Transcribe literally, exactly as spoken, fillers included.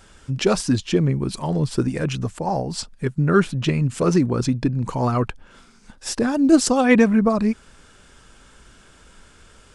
Just as Jimmy was almost to the edge of the falls, if Nurse Jane Fuzzy Wuzzy didn't call out, "Stand aside, everybody!"